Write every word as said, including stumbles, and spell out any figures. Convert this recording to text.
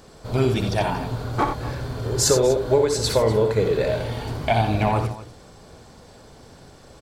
moving time. So where was this farm located at? Uh, north.